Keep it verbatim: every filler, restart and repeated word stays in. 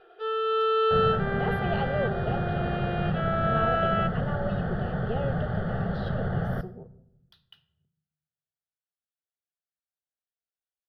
Na sayi alewa guda biyar kuma waɗannan alawoyi guda biyar duka na shanye su.